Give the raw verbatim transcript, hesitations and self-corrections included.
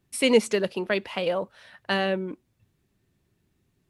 sinister looking, very pale. Um,